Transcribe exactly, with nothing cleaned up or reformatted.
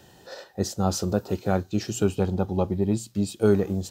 esnasında tekrar ettiği şu sözlerinde bulabiliriz. Biz öyle insan